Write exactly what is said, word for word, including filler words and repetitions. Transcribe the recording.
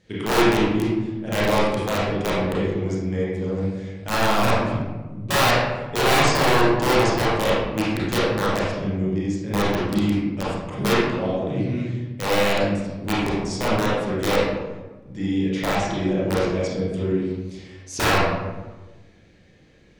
The great movie, and I love the fact that Don Bacon was the main villain. Um, but it also does help that we could get more X-Men movies, and they would be of great quality, mm-hmm. and we could somewhat forget the atrocity that was X-Men three. So,